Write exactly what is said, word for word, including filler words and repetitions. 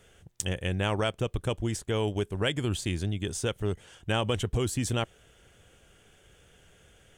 and now wrapped up a couple weeks ago with the regular season. You get set for now a bunch of postseason opportunities.